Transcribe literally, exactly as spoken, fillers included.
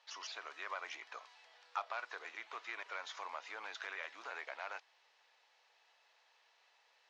Sus se lo lleva Bellito. Aparte Bellito tiene transformaciones que le ayuda de ganar a